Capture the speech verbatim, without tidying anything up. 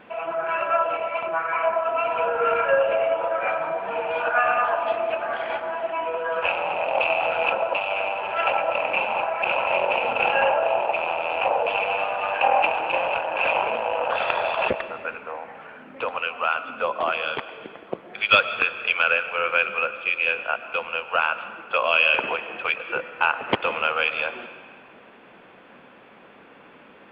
If you'd like to email in, we're available at studio at dominorad dot i o, or you can tweet us at, at domino radio.